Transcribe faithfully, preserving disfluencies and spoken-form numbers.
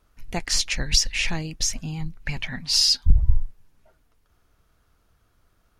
Textures, shapes and patterns.